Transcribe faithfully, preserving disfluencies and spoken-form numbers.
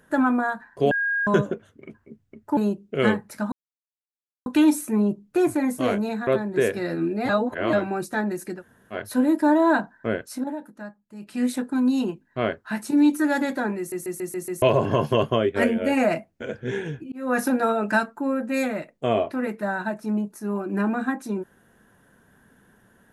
たまま、ここに、う、うあ、ん、違う、保健室に行って先生はい。にもらっ話ですけて、れどもね、大きなはい。思いしたんですけど、はい。それからはい。しばらく経って給食にはい。蜂蜜が出たんです。ああ、はいはあいはい。んで、要はその学校でああ。取れた蜂蜜を生蜂